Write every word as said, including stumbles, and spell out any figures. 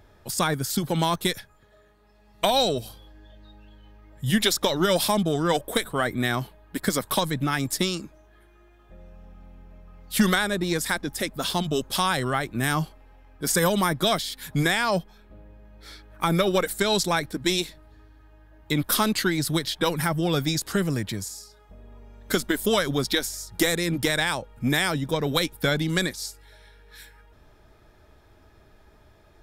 outside the supermarket. Oh, you just got real humble real quick right now because of COVID nineteen. Humanity has had to take the humble pie right now to say, oh my gosh, now I know what it feels like to be in countries which don't have all of these privileges. Because before it was just get in, get out. Now you got to wait thirty minutes.